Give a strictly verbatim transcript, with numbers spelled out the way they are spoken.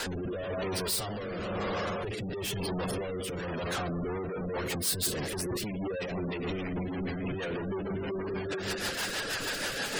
The ideas of summer, the conditions and the flows are going to become more and more consistent because the T D A, when they do, you know, they move.